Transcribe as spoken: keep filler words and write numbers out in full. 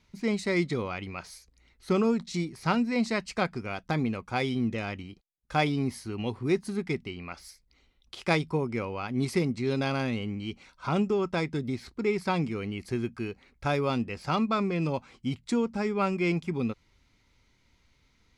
さんぜんしゃ以上あります。そのうちさんぜんしゃ近くが民の会員であり、会員数も増え続けています。機械工業はにせんじゅうななねんに半導体とディスプレイ産業に続く台湾でさんばんめのいっちょう台湾元規模の